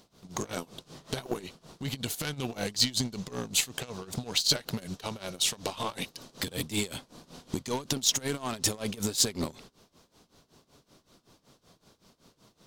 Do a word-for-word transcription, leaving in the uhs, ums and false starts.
ground. That way, we can defend the wags using the berms for cover if more sec men come at us from behind. Good idea. We go at them straight on until I give the signal.